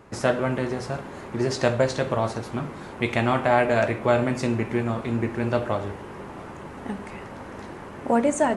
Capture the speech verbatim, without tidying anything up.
Disadvantages are, it is a step by step process, ma'am. We cannot add uh, requirements in between or in between the project. Okay. What is the